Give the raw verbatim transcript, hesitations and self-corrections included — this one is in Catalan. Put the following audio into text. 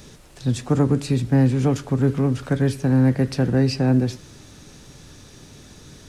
Transcorreguts sis mesos, els currículums que resten en aquest servei seran destinats